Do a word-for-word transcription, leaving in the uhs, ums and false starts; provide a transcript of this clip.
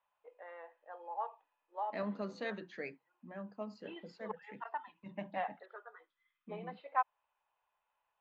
é, é Lopes, Lopes. É um conservatory, não é um conservatory. Isso, conservatory. Exatamente, é, exatamente. E aí nós ficávamos